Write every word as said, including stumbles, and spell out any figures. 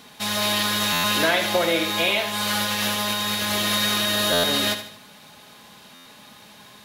nine point eight amps.